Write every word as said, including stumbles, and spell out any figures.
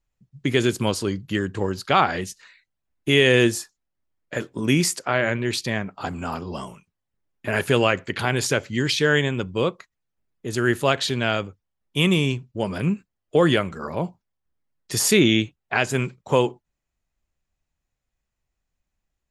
because it's mostly geared towards guys, is at least I understand I'm not alone. And I feel like the kind of stuff you're sharing in the book is a reflection of any woman or young girl to see as an, quote,